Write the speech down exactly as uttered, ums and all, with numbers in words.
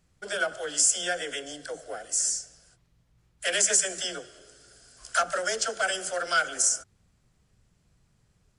de la policía de Benito Juárez. En ese sentido, aprovecho para informarles